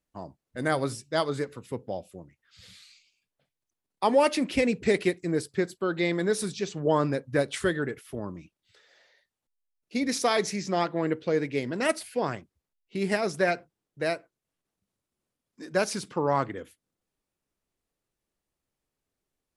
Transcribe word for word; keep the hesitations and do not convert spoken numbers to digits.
home. And that was, that was it for football for me. I'm watching Kenny Pickett in this Pittsburgh game, and this is just one that, that triggered it for me. He decides he's not going to play the game, and that's fine. He has that, that, that's his prerogative.